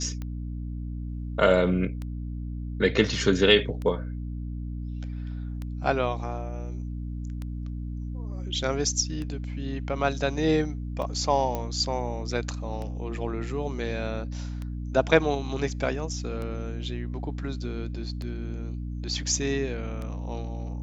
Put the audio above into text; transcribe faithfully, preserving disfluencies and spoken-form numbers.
Euh, laquelle tu choisirais et pourquoi? Alors, euh, j'ai investi depuis pas mal d'années, pas- sans, sans être en- au jour le jour, mais euh, d'après mon, mon expérience, euh, j'ai eu beaucoup plus de, de- de- de succès euh, en,